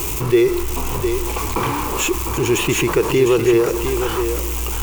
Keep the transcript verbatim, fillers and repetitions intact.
de, de justificativa de